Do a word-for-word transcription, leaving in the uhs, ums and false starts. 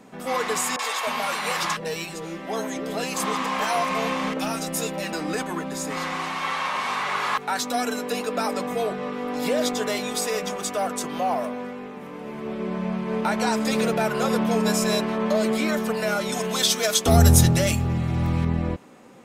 Poor decisions from my yesterdays were replaced with powerful, positive, and deliberate decisions. I started to think about the quote, yesterday you said you would start tomorrow. I got thinking about another quote that said, a year from now you would wish you have started today.